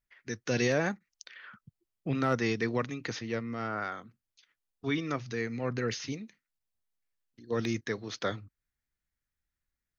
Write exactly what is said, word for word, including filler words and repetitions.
De tarea, una de, de Warning que se llama Queen of the Murder Scene. Igual y te gusta.